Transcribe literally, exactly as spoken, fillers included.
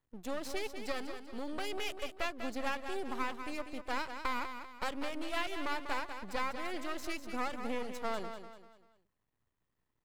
जोसेक जन्म मुंबई में एकटा गुजराती भारतीय पिता आ अर्मेनियाई माता जाबेल जोसेक घर भेल छल।